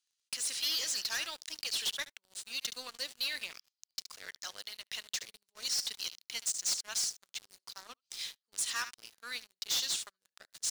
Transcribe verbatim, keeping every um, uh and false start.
Because if he isn't, I don't think it's respectable for you to go and live near him, declared Ellen in a penetrating voice to the intense distress of Julia Cloud, who was happily hurrying the dishes from the breakfast